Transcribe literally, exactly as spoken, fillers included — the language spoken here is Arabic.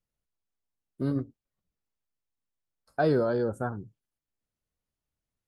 امم. ايوه ايوه فاهم.